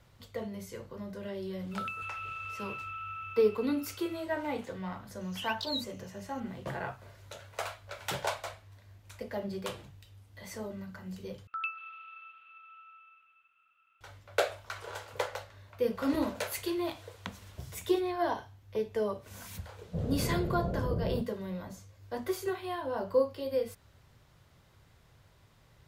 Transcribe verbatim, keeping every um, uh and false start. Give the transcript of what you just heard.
来たんですよ、このドライヤーに。そうで、この付け根がないとまあそのさコンセント刺さんないからって感じで、そんな感じで。でこの付け根付け根はえっとにさんこあった方がいいと思います。私の部屋は合計です